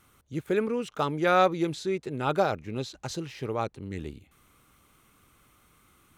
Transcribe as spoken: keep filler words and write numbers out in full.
یہِ فِلم روٗز کامیاب، ییٚمہِ سۭتۍ ناگا ارجُنَس اصٕل شروعات مِلیے۔